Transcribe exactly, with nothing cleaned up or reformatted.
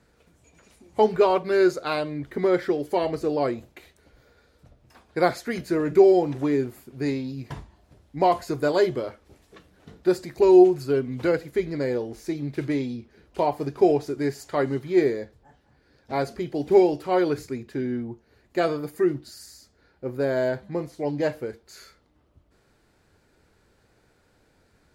Home gardeners and commercial farmers alike, their streets are adorned with the marks of their labour. Dusty clothes and dirty fingernails seem to be par for the course at this time of year, as people toil tirelessly to gather the fruits of their months-long effort.